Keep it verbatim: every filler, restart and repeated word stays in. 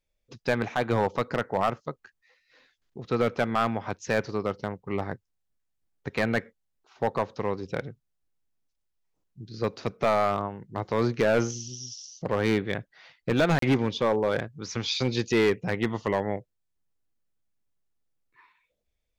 انت بتعمل حاجة هو فاكرك وعارفك، وتقدر تعمل معاه محادثات وتقدر تعمل كل حاجة. انت كأنك في واقع افتراضي تقريبا. بالظبط. فانت هتعوز جهاز رهيب يعني، اللي انا هجيبه ان شاء الله يعني، بس مش عشان جي تي ايه، هجيبه في العموم.